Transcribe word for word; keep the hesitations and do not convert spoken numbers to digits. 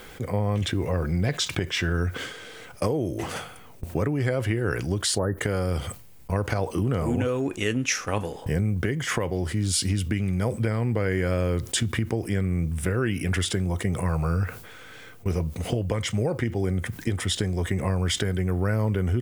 On to our next picture. Oh, what do we have here? It looks like uh, our pal Uno. Uno in trouble. In big trouble. He's he's being knelt down by uh, two people in very interesting looking armor, with a whole bunch more people in interesting looking armor standing around. And who